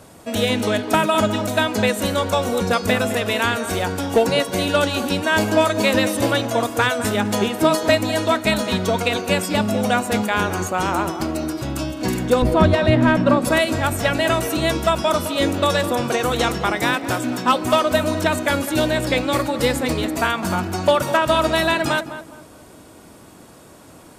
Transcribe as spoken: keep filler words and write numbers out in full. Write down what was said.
Viendo el valor de un campesino con mucha perseverancia, con estilo original porque es de suma importancia, y sosteniendo aquel dicho que el que se apura se cansa. Yo soy Alejandro Seijas, llanero ciento por ciento de sombrero y alpargatas, autor de muchas canciones que enorgullecen mi estampa, portador de la hermandad.